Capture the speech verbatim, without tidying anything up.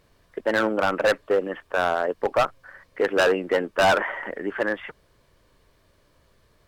que tenen un gran repte en esta època, que és la d'intentar diferenciar